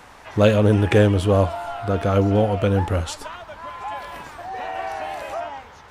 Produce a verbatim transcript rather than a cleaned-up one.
late on in the game as well. That guy won't have been impressed.